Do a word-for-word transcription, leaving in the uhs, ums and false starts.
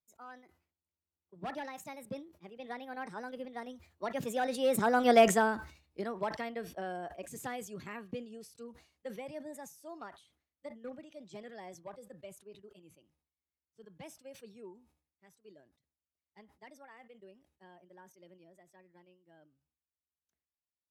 on what your lifestyle has been. Have you been running or not? How long have you been running? What your physiology is, how long your legs are, you know, what kind of uh, exercise you have been used to. The variables are so much that nobody can generalize what is the best way to do anything. So the best way for you has to be learned. And that is what I've been doing uh, in the last eleven years. I started running um,